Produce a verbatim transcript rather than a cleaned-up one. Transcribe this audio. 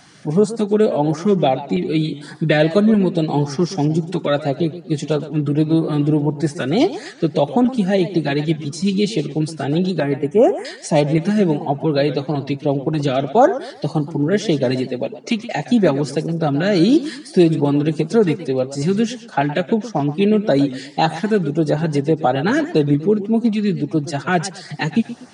প্রশস্ত করে অংশ বাড়তি ওই ব্যালকনির মতন অংশ সংযুক্ত করা থাকে কিছুটা দূরে দূরবর্তী স্থানে, তো তখন কি হয় একটি গাড়িকে পিছিয়ে গিয়ে সেরকম স্থানে গিয়ে গাড়িটাকে সাইড নিতে হয় এবং অপর গাড়ি তখন অতিক্রম করে যাওয়ার পর তখন পুনরায় সেই গাড়ি যেতে পারে। ঠিক একই ব্যবস্থা কিন্তু আমরা এই সুয়েজ বন্দরের ক্ষেত্রেও দেখতে পাচ্ছি। যেহেতু খালটা খুব সংকীর্ণ তাই একসাথে দুটো জাহাজ যেতে পারে না, তাই বিপরীতমুখী যদি দুটো জাহাজ একই